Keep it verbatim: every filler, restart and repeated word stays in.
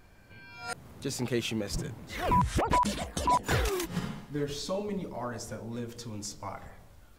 Just in case you missed it. There are so many artists that live to inspire.